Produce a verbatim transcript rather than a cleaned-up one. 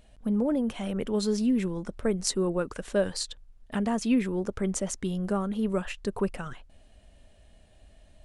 When morning came, it was as usual the prince who awoke the first, and as usual the princess being gone, he rushed to Quickeye.